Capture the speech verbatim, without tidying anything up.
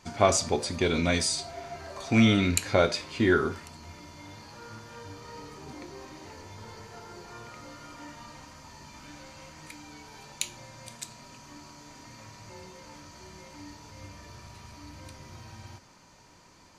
possible to get a nice clean cut here.